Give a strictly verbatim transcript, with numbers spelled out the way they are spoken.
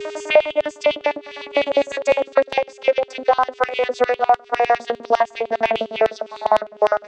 saying a statement, it is a day for thanksgiving to God for answering our prayers and blessing the many years of hard work